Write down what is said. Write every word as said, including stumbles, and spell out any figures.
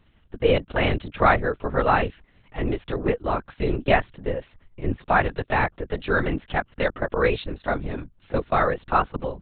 The band planned to try her for her life, and Mister Whitlock soon guessed this, in spite of the fact that the Germans kept their preparations from him so far as possible.